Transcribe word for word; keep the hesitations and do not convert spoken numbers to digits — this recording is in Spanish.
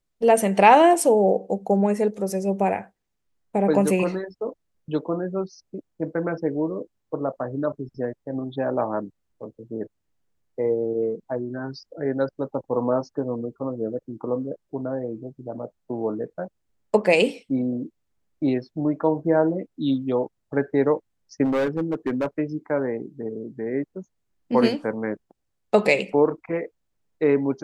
las entradas o, o cómo es el proceso para, para Pues yo con conseguir? eso, yo con eso sí- siempre me aseguro por la página oficial que anuncia la banda. Es decir, eh, hay unas, hay unas plataformas que son muy conocidas aquí en Colombia. Una de ellas se llama Tu Boleta Ok, y, y es muy confiable y yo prefiero, si no es en la tienda física de, de, de ellos, por ujú, internet, ok, porque eh, muchas